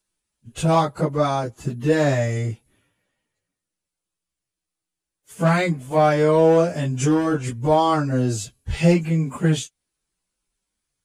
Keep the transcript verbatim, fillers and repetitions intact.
talk about today Frank Viola and George Barna's Pagan Christianity.